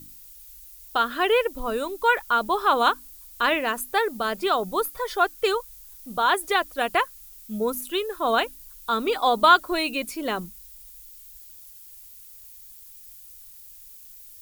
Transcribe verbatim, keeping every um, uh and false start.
পাহাড়ের ভয়ঙ্কর আবহাওয়া আর রাস্তার বাজে অবস্থা সত্ত্বেও বাস যাত্রাটা মসৃণ হওয়ায় আমি অবাক হয়ে গেছিলাম!